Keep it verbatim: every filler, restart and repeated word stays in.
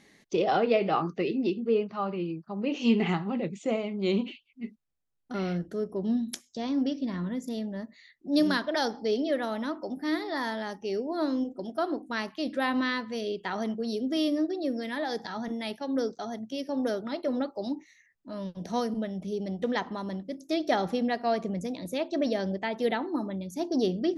Chỉ ở giai đoạn tuyển diễn viên thôi thì không biết khi nào mới được xem nhỉ? Ờ, tôi cũng chán không biết khi nào nó xem nữa. Nhưng mà cái đợt tuyển vừa rồi nó cũng khá là là kiểu cũng có một vài cái drama về tạo hình của diễn viên. Có nhiều người nói là tạo hình này không được, tạo hình kia không được. Nói chung nó cũng ừ, thôi mình thì mình trung lập mà mình cứ, cứ chờ phim ra coi thì mình sẽ nhận xét, chứ bây giờ người ta chưa đóng mà mình nhận xét cái gì không biết.